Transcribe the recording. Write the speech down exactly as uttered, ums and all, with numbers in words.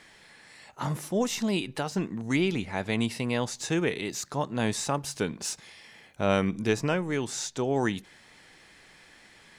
Unfortunately, it doesn't really have anything else to it. It's got no substance. Um, there's no real story.